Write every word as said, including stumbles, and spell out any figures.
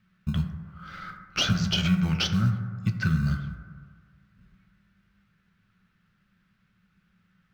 przez drzwi boczne i tylne.